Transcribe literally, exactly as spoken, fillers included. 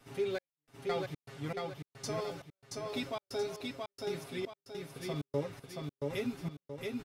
feel like feel like you know. So so keep ourselves keep ourselves free free on road on road in in